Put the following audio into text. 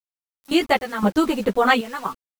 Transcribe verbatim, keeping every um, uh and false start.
கீர்த்தட்டை நாம தூக்கிக்கிட்டு போனா என்னவா?